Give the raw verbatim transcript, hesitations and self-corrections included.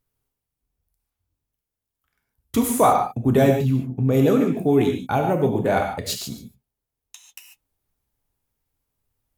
Tuffa guda biyu mai launin kore an raba guda a ciki.